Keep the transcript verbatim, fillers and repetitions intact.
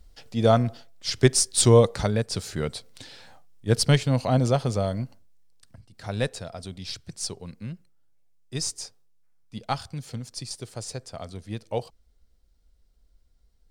die dann spitz zur Kalette führt. Jetzt möchte ich noch eine Sache sagen. Die Kalette, also die Spitze unten, ist die achtundfünfzigste Facette, also wird auch